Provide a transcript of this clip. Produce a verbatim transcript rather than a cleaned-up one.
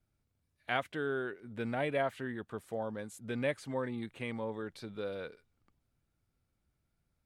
after the night after your performance, the next morning you came over to the